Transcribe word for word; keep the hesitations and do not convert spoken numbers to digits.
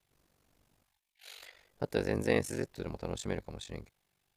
だったら全然 エスゼット でも楽しめるかもしれんけど。